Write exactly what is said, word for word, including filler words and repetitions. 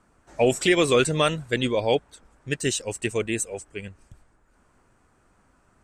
Aufkleber sollte man, wenn überhaupt, mittig auf D V Ds aufbringen.